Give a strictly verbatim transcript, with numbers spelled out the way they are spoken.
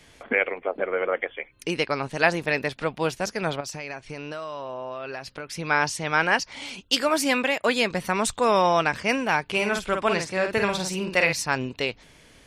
Un placer, un placer, de verdad que sí. Y de conocer las diferentes propuestas que nos vas a ir haciendo las próximas semanas. Y como siempre, oye, empezamos con agenda. ¿Qué, ¿Qué nos propones? ¿Qué tenemos así interesante?